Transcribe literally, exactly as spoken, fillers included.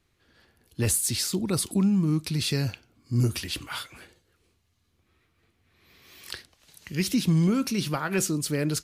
lässt sich so das Unmögliche möglich machen. Richtig möglich war es uns während des